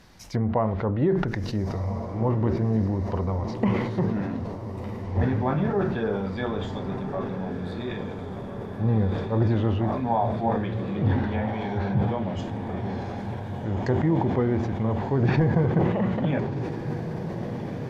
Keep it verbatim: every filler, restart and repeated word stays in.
стимпанк-объекты какие-то, может быть, они и будут продаваться. Вы не планируете сделать что-то типа одного музея? Нет, а где же жить? Ну, а оформить, я имею в виду не дома, что-то. Копилку повесить на входе? Нет.